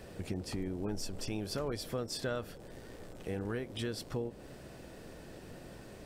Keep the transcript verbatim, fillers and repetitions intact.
Looking to win some teams. Always fun stuff. And Rick just pulled